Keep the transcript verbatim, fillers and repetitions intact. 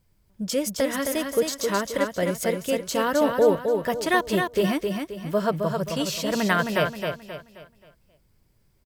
जिस तरह से कुछ छात्र परिसर के चारों ओर कचरा फेंकते हैं, वह बहुत ही शर्मनाक है।